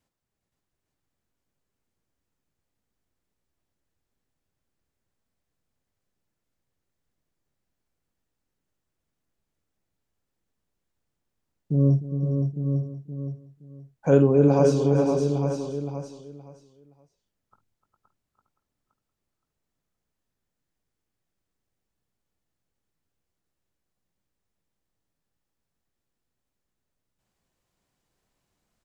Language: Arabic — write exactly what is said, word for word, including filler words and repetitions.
مم. حلو، ايه اللي حصل؟ ايه اللي حصل؟ ايه اللي حصل؟ ايه اللي حصل؟ إيه اللي حصل؟